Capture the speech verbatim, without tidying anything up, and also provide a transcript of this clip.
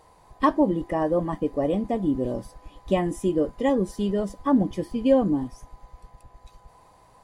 Ha publicado más de cuarenta libros, que han sido traducidos a muchos idiomas.